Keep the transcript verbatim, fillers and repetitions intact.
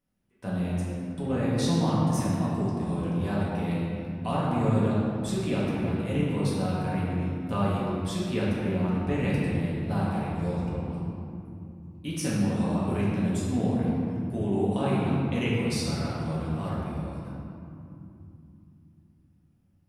Tulee somaattisen akuuttihoidon jälkeen arvioida psykiatrian erikoislääkärin tai psykiatriaan perehtyneen lääkärin johdolla. Itsemurhaa yrittänyt nuori kuuluu aina erikoissairaanhoidon arvioon.